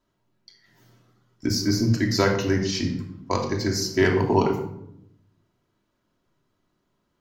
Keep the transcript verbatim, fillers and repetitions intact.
This isn't exactly cheap, but it is scalable.